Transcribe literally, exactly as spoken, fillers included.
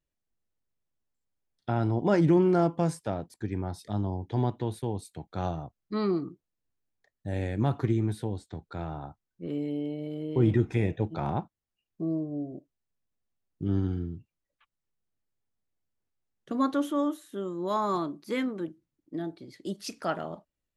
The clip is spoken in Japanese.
あの、まあ、いろんなパスタ作ります。あの、トマトソースとか、うん。えーまあ、クリームソースとか、オイえル系とー、か、おー、うん。トマトソースは全部、なんていうんですか、一から。